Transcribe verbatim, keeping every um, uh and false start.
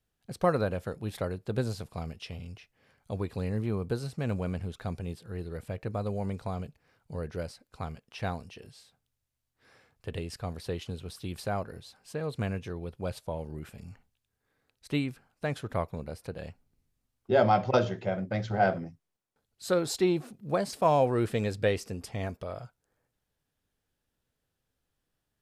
As part of that effort, we've started The Business of Climate Change, a weekly interview with businessmen and women whose companies are either affected by the warming climate or address climate challenges. Today's conversation is with Steve Souders, sales manager with Westfall Roofing. Steve, thanks for talking with us today. Yeah, my pleasure, Kevin. Thanks for having me. So, Steve, Westfall Roofing is based in Tampa.